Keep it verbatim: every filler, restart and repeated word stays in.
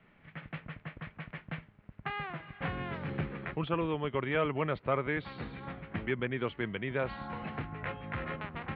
Un saludo muy cordial, buenas tardes, bienvenidos, bienvenidas